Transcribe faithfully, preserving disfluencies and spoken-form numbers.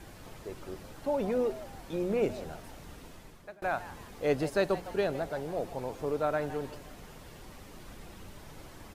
ていくというイメージなんです。だから、えー、実際トッププレーヤーの中にもこのショルダーライン上に